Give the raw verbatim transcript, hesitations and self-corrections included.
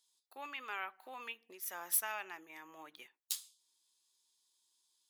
Kumi mara kumi ni sawasawa na mia moja.